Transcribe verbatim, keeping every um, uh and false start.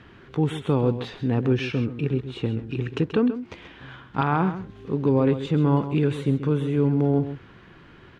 Pusto od Nebojšom Ilićem Ilketom, a govorit ćemo i o simpozijumu